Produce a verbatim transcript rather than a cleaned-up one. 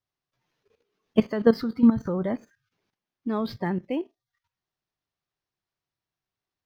Estas dos últimas obras, no obstante,